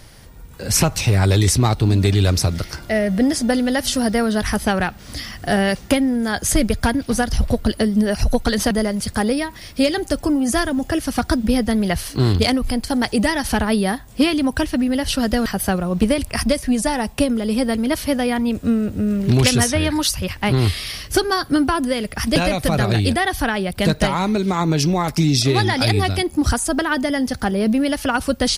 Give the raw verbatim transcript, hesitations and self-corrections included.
سطحي على اللي سمعته من دليل مصدق. بالنسبة لملف شهداء وجرحى الثورة، كان سابقا وزارة حقوق حقوق الإنسان الانتقالية هي لم تكن وزارة مكلفة فقط بهذا الملف، م. لأنه كانت فما إدارة فرعية هي اللي مكلفة بملف شهداء وجرحى الثورة، وبذلك أحداث وزارة كاملة لهذا الملف هذا يعني الكلام هذا مش صحيح. أي. ثم من بعد ذلك أحداث الدولة إدارة فرعية كانت تتعامل مع مجموعة لجان ولا لأنها أيضا. كانت مخصصة بالعدالة الانتقالية بملف العفو التشريعي